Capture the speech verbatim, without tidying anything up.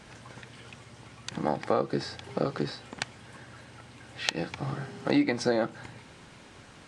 Come on, focus, focus. Shit, boy. Well, you can see them.